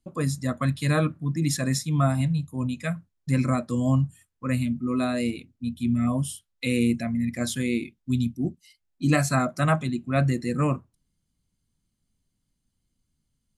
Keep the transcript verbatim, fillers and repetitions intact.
pues ya cualquiera puede utilizar esa imagen icónica del ratón, por ejemplo, la de Mickey Mouse, eh, también el caso de Winnie Pooh, y las adaptan a películas de terror.